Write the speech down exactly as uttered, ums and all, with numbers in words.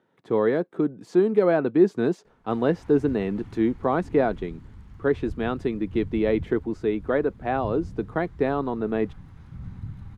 Victoria could soon go out of business unless there's an end to price gouging. Pressure's mounting to give the A C C C greater powers to crack down on the major